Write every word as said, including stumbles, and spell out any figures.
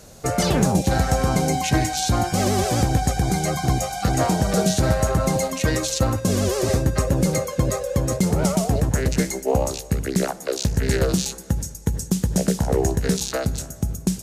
Sound chaser. I got the sound chaser. Raging wars in the atmospheres, and the cold is sent.